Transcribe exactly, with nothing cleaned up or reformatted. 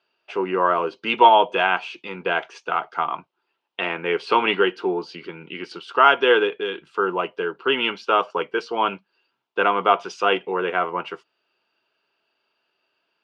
actual U R L is b ball dash index dot com. And they have so many great tools. You can you can subscribe there that, that for like their premium stuff, like this one that I'm about to cite, or they have a bunch of